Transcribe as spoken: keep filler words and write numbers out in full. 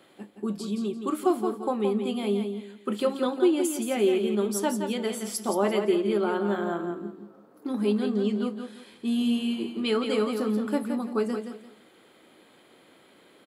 O Jimmy, por favor, comentem aí, porque eu não conhecia ele, não sabia dessa história dele lá na, no Reino Unido. E, meu Deus, eu nunca vi uma coisa